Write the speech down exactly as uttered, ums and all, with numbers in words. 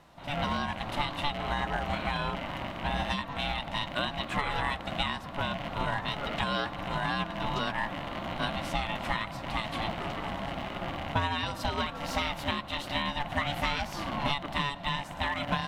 There's a lot of attention wherever we go, whether that be at the, on the trailer at the gas pump, or at the dock, or out in the water. Obviously it attracts attention. But I also like to say it's not just another pretty face. It uh, does thirty